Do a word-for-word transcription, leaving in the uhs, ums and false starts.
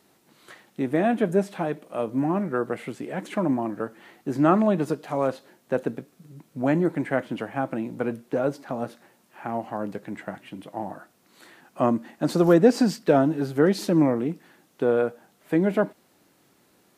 The advantage of this type of monitor versus the external monitor is not only does it tell us that the, when your contractions are happening, but it does tell us how hard the contractions are. Um, and so the way this is done is very similarly. The fingers are